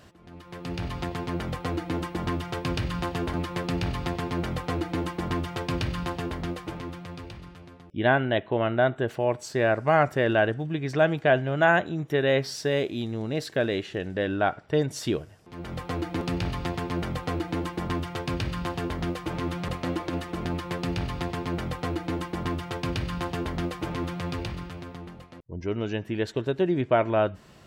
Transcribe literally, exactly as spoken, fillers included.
Iran è comandante forze armate, la Repubblica Islamica non ha interesse in un'escalation della tensione. Buongiorno gentili ascoltatori, vi parla